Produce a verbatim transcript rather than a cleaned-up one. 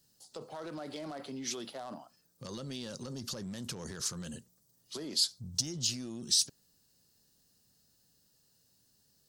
the part of my game I can usually count on. Well, let me uh, let me play mentor here for a minute. Please. Did you... Sp-